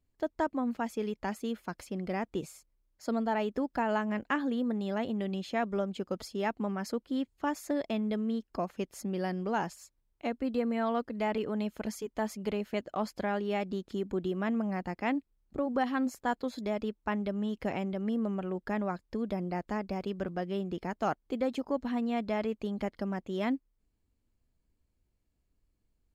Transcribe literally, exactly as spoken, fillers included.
tetap memfasilitasi vaksin gratis. Sementara itu, kalangan ahli menilai Indonesia belum cukup siap memasuki fase endemi covid sembilan belas. Epidemiolog dari Universitas Griffith Australia Diki Budiman mengatakan, perubahan status dari pandemi ke endemi memerlukan waktu dan data dari berbagai indikator. Tidak cukup hanya dari tingkat kematian,